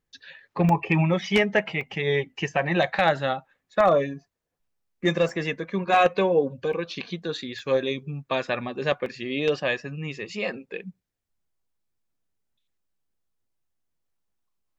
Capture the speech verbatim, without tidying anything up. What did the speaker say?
como que uno sienta que, que, que están en la casa, ¿sabes? Mientras que siento que un gato o un perro chiquito sí suelen pasar más desapercibidos, a veces ni se sienten.